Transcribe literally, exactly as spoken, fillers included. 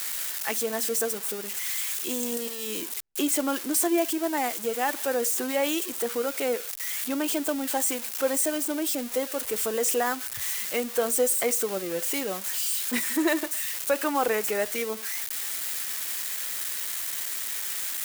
aquí en las fiestas de octubre. Y, y se me, no sabía que iban a llegar, pero estuve ahí y te juro que yo me engento muy fácil, pero esta vez no me engenté porque fue el slam, entonces estuvo divertido. Fue como recreativo.